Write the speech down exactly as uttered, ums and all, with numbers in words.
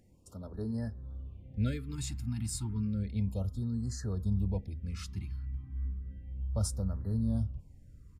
становления, но и вносит в нарисованную им картину еще один любопытный штрих. Постановление